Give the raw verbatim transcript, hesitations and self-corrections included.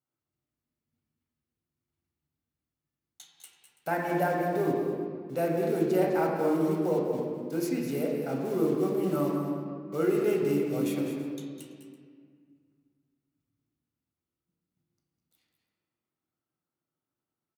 Ta ni Davido? Davido jẹ́ akọrin hip hop tó sì jẹ́ àbúrò gómìnà orílẹ̀-èdè Ọ̀ṣun.